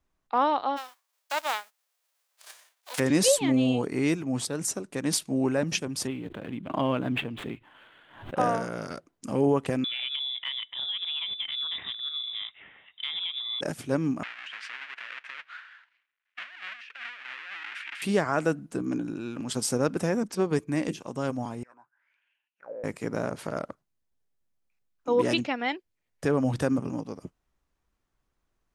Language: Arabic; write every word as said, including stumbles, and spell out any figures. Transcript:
آه، آه، طبعًا. كان وفي اسمه يعني إيه المسلسل، كان اسمه لام شمسية تقريبًا، آه لام شمسية. آه. آآ هو كان الأفلام في عدد من المسلسلات بتاعتها بتبقى بتناقش قضايا معينة كده، ف هو في يعني كمان بتبقى مهتمة بالموضوع ده.